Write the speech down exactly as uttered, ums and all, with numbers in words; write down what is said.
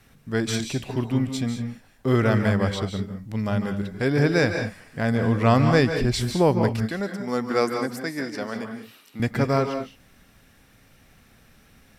ve şirket kurduğum için öğrenmeye başladım. Bunlar nedir? Hele hele yani o runway, cash flow, nakit yönetim, bunları birazdan hepsine geleceğim. Hani ne kadar